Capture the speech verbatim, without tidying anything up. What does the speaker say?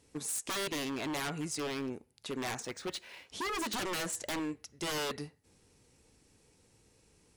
skating, and now he's doing gymnastics, which he was a gymnast and did